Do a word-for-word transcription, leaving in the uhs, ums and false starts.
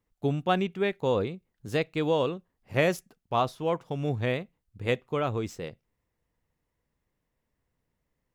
কোম্পানীটোৱে কয় যে কেৱল হেচড পাছৱৰ্ডসমূহহে ভেদ কৰা হৈছে।